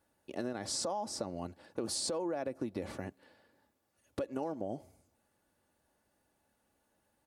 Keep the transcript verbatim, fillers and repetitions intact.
And then I saw someone that was so radically different, but normal.